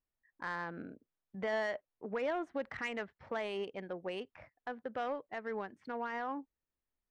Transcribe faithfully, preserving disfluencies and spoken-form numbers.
Um, the whales would kind of play in the wake of the boat every once in a while.